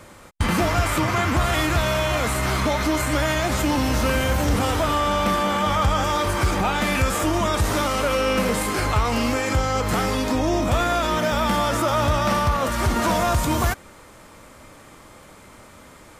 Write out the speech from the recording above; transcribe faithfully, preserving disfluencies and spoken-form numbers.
Որասում եմ հայրս, հոգուս մեջ ուժև ու հավատ, հայրս ու աշխարհս, ամենաթանկ ու հարազատ, որասում եմ